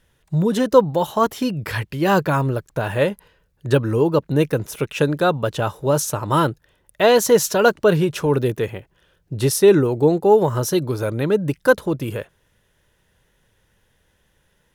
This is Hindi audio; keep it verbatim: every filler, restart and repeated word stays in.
मुझे तो बहुत ही घटिया काम लगता है जब लोग अपने कंस्ट्रक्शन का बचा हुआ सामान ऐसे सड़क पर ही छोड़ देते हैं, जिससे लोगों को वहाँ से गुज़रने में दिक्कत होती है।